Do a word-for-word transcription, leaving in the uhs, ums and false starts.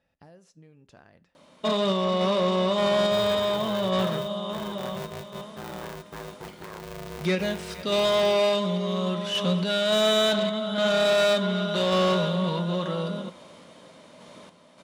as noontide. گرفتار شدن هم دارد